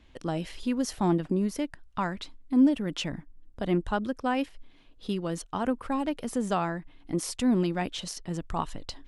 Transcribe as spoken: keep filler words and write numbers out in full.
life, he was fond of music, art, and literature, but in public life, he was autocratic as a czar and sternly righteous as a prophet.